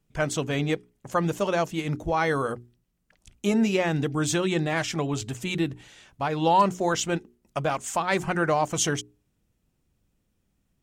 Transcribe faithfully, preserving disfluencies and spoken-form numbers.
Pennsylvania, from the Philadelphia Inquirer. In the end, the Brazilian national was defeated by law enforcement, about five hundred officers.